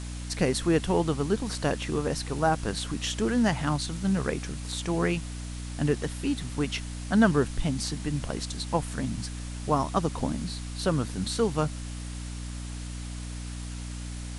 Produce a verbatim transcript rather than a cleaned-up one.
In this case, we are told of a little statue of Aesculapius, which stood in the house of the narrator of the story, and at the feet of which a number of pence had been placed as offerings, while other coins, some of them silver,